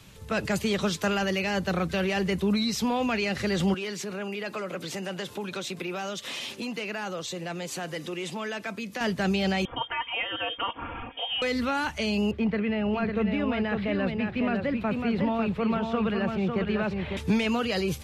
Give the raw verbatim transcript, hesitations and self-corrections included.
Castillejos estará la delegada territorial de turismo. María Ángeles Muriel se reunirá con los representantes públicos y privados integrados en la mesa del turismo. En la capital también hay... Huelva en, interviene en un acto de homenaje a las víctimas del fascismo, informan sobre las iniciativas memorialistas.